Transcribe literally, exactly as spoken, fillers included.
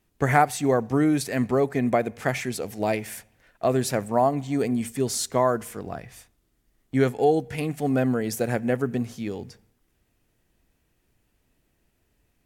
Perhaps you are bruised and broken by the pressures of life. Others have wronged you and you feel scarred for life. You have old, painful memories that have never been healed.